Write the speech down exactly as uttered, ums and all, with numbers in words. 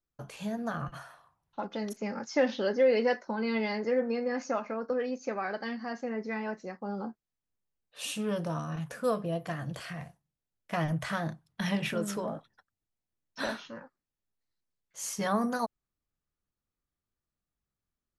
天呐，好震惊啊！确实，就是有一些同龄人，就是明明小时候都是一起玩儿的，但是他现在居然要结婚了。是的，哎，特别感慨，感叹，哎，说错嗯，了。确实。行，那